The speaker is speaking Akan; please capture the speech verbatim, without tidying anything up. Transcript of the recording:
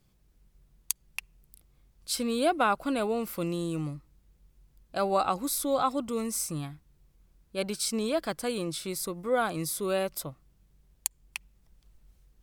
Kyiniiɛ baako na ɛwɔ mfonin yi mu. Ɛwɔ ahosuo ahodoɔ nsia. Yɛde kyiniiɛ kata yɛn tiri so bere a nsuo ɛretɔ.